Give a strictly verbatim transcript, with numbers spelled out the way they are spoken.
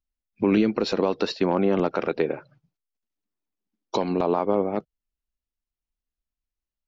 Volien preservar el testimoni en la carretera, com la lava va